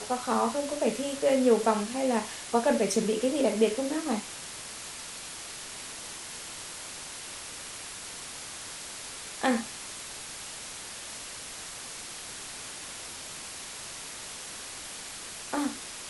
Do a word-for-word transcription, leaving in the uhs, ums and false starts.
có khó không? Có phải thi nhiều vòng hay là có cần phải chuẩn bị cái gì đặc biệt không bác ạ? À. À.